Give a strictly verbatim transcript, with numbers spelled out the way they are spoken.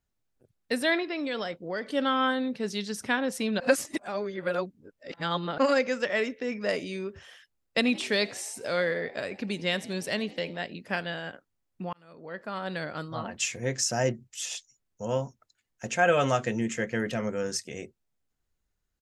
Is there anything you're like working on? Because you just kind of seem to know you've been open. Um, like, is there anything that you, any tricks or uh, it could be dance moves, anything that you kind of want to work on or unlock? Uh, tricks, I well, I try to unlock a new trick every time I go to skate.